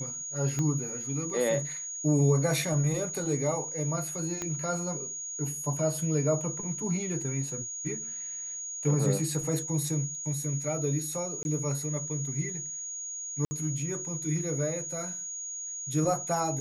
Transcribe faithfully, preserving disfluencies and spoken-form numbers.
Ajuda, ajuda bastante. É, O agachamento é legal, é massa fazer em casa. na- Eu fa- faço um legal para panturrilha também, sabia? Então, um aham. exercício que você faz concen- concentrado ali, só elevação na panturrilha. No outro dia, a panturrilha velha tá dilatada.